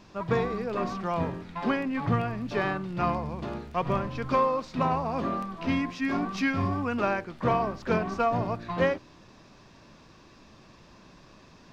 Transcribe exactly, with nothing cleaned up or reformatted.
A bale of straw when you crunch and gnaw. A bunch of coleslaw keeps you chewing like a cross-cut saw.